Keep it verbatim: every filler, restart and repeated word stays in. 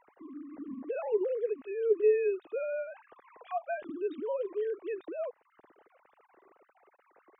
Now what we're going to do is uh, hop back to this noise here again.